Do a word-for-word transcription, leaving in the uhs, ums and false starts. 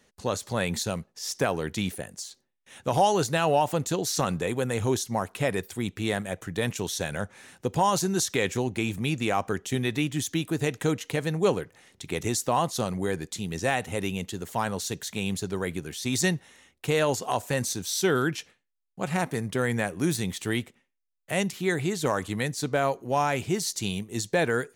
plus playing some stellar defense. The Haul is now off until Sunday when they host Marquette at three p.m. at Prudential Center. The pause in the schedule gave me the opportunity to speak with head coach Kevin Willard to get his thoughts on where the team is at heading into the final six games of the regular season, Cale's offensive surge, what happened during that losing streak, and hear his arguments about why his team is better